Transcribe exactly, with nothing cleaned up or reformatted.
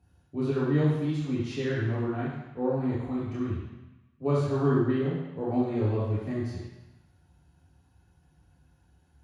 Was it a real feast we had shared an overnight, or only a quaint dream? Was Haru real, or only a lovely fancy?